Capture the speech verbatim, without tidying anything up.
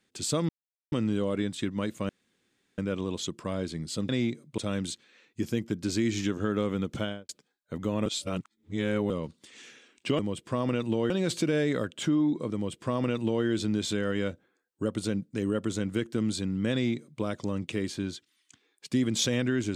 To some in the audience, you might find that a little surprising. Sometimes you think that diseases you've heard of in the past have gone on. Yeah, well, join the most prominent lawyers. Joining us today are two of the most prominent lawyers in this area. Represent They represent victims in many black lung cases. Stephen Sanders is